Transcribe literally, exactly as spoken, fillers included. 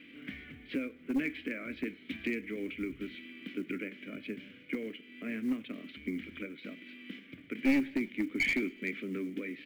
So the next day I said, dear George Lucas, the director, I said, George, I am not asking for close-ups, but do you think you could shoot me from the waist